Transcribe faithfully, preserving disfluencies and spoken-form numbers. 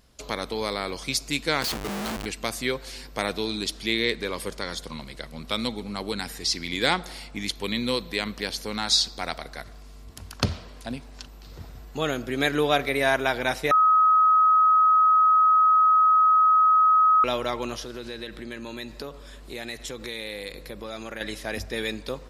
para toda la logística, así como un amplio espacio para todo el despliegue de la oferta gastronómica, contando con una buena accesibilidad y disponiendo de amplias zonas para aparcar. Dani. Bueno, en primer lugar quería dar las gracias a colaborado con nosotros desde el primer momento y han hecho que, que podamos realizar este evento